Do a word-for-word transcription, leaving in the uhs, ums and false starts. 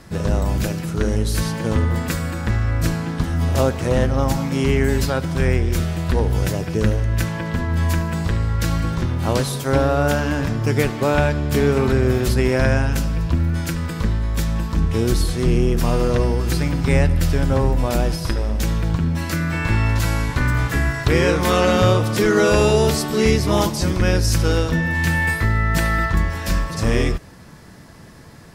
Down in Frisco, oh, ten long years I paid for what I did. I was trying to get back to Louisiana, to see my rose and get to know my son. Give my love to Rose, please won't you, mister? Take